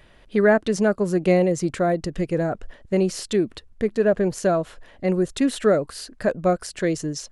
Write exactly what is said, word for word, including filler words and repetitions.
He rapped his knuckles again as he tried to pick it up. Then he stooped, picked it up himself, and with two strokes cut Buck's traces.